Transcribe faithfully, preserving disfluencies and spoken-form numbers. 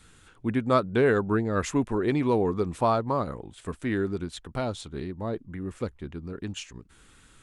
We did not dare bring our swooper any lower than five miles, for fear that its capacity might be reflected in their instrument.